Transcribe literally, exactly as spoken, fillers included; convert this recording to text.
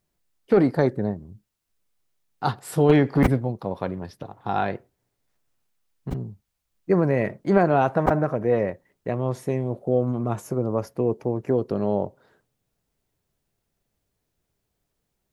距離書いてないの？あ、そういうクイズ本かわかりました。はい。うん。でもね、今の頭の中で山手線をこうまっすぐ伸ばすと東京都の